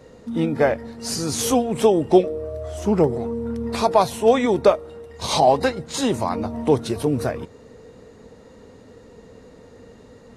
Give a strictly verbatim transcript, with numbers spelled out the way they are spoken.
应该是苏州公。苏州公，他把所有的好的技法呢，都集中在一起。